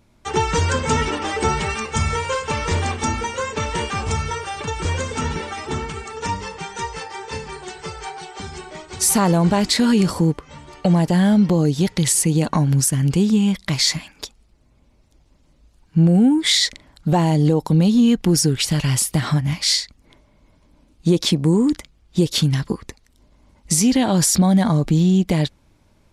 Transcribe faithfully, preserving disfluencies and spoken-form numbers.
سلام بچه های خوب، اومدم با یه قصه آموزنده قشنگ. موش و لقمه بزرگتر از دهانش. یکی بود، یکی نبود. زیر آسمان آبی در